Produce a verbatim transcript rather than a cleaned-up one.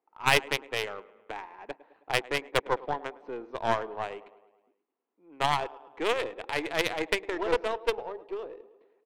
I think they are bad. I think the performances are, like, not good. I, I, I think they're what just... What about them aren't good?